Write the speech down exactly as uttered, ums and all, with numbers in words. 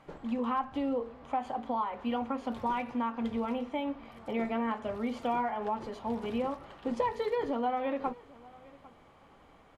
you have to press apply. If you don't press apply, it's not going to do anything, and you're going to have to restart and watch this whole video. It's actually good, so then I'm going to come.